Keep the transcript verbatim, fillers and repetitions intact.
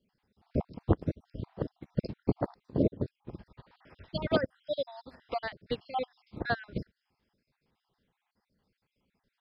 not really full, but because um,